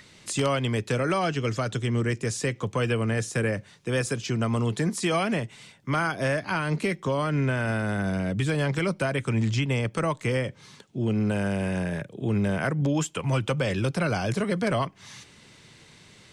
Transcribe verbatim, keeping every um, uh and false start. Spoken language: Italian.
meteorologico, il fatto che i muretti a secco poi devono essere deve esserci una manutenzione, ma eh, anche con eh, bisogna anche lottare con il ginepro, che è un, eh, un arbusto molto bello tra l'altro, che però